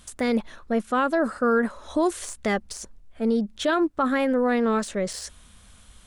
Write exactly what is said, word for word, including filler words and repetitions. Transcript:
Then my father heard hoof steps, and he jumped behind the rhinoceros.